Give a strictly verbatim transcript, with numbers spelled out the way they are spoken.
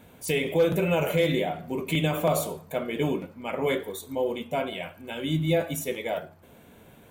Se encuentra en Argelia, Burkina Faso, Camerún, Marruecos, Mauritania, Namibia y Senegal.